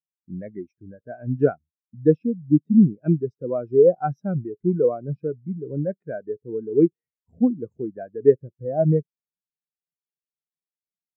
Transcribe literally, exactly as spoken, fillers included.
نەگەیشتونەتە ئەنجام. دەشێت گوتنی ئەم دەستەواژەیە ئاسان بێت و لەوانەشە بیر لەوە نەکرابێتەوە لەوەی خۆی لە خۆیدا دەبێتە پەیامێک